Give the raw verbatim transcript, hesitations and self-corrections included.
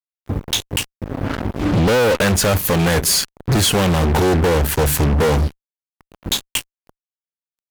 Ball enter for net. This one na goal ball for football.